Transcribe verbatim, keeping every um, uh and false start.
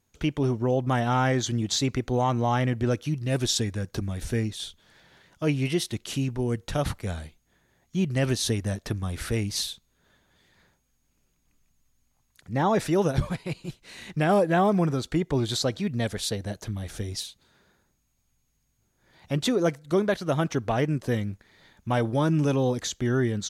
people who rolled my eyes when you'd see people online who'd be like, you'd never say that to my face. Oh, you're just a keyboard tough guy. You'd never say that to my face. Now I feel that way. now, now I'm one of those people who's just like, you'd never say that to my face. And two, like going back to the Hunter Biden thing, my one little experience